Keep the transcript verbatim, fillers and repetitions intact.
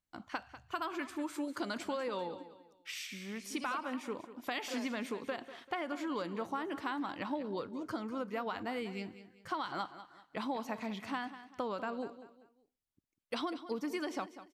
他他他当时出书可能出了有十七八本书，反正十几本书，对，大家都是轮着换着看嘛。然后我入坑入的比较晚，大家已经看完了，然后我才开始看《斗罗大陆》。然后我就记得小